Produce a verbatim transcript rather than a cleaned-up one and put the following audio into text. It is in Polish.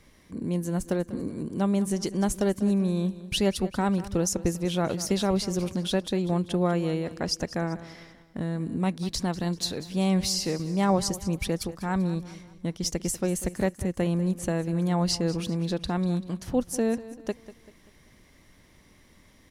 między, nastolet... no, między nastoletnimi przyjaciółkami, które sobie zwierza... zwierzały się z różnych rzeczy i łączyła je jakaś taka magiczna wręcz więź, miało się z tymi przyjaciółkami, jakieś takie swoje sekrety, tajemnice, wymieniało się różnymi rzeczami. Twórcy te